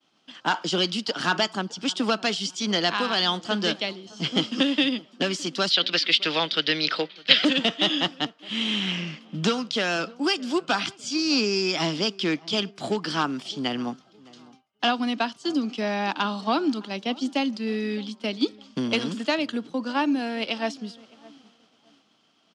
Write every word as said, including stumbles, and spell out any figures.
Ah, j'aurais dû te rabattre un petit peu. Je te vois pas, Justine. La pauvre, ah, elle est en train de... Non, mais c'est toi, surtout parce que je te vois entre deux micros. Donc, euh, où êtes-vous partis et avec euh, quel programme, finalement ? Alors, on est parti donc, euh, à Rome, donc la capitale de l'Italie. Mmh. Et donc, c'était avec le programme euh, Erasmus.